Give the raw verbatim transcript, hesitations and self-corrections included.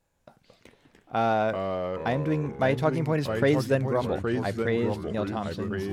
Uh, uh, I'm doing my talking point is praise then grumble. I praise Neil Thompson.